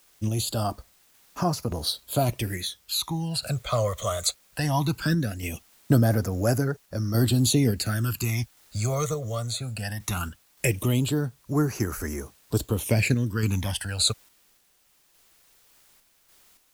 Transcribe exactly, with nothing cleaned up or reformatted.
stop. Hospitals, factories, schools, and power plants, they all depend on you. No matter the weather, emergency, or time of day, you're the ones who get it done. At Grainger, we're here for you with professional-grade industrial support.